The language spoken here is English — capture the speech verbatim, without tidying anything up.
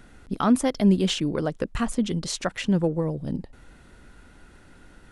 The onset and the issue were like the passage and destruction of a whirlwind.